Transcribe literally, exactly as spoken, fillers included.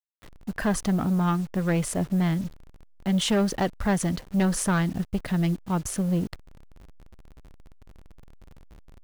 a custom among the race of men, and shows at present no sign of becoming obsolete.